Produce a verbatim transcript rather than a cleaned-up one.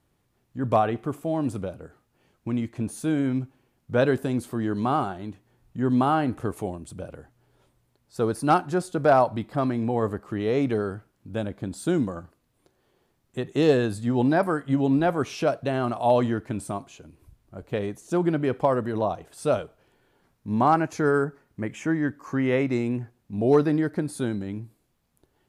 your body performs better. When you consume better things for your mind, your mind performs better. So it's not just about becoming more of a creator than a consumer. It is, you will never, you will never shut down all your consumption. Okay, it's still going to be a part of your life. So monitor, make sure you're creating more than you're consuming,